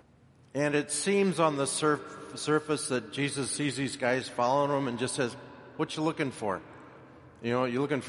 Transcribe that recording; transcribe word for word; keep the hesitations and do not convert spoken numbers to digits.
And it seems on the surf, surface that Jesus sees these guys following him and just says, what you looking for? You know, you looking for